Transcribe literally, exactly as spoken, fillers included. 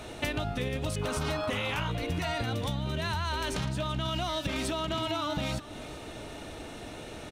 Que no te buscas quien te ama y te enamoras. Yo no lo